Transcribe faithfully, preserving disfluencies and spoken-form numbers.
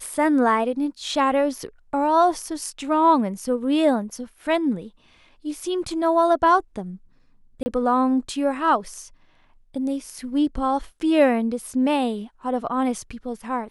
Sunlight and its shadows are all so strong and so real and so friendly. You seem to know all about them. They belong to your house, and they sweep all fear and dismay out of honest people's hearts.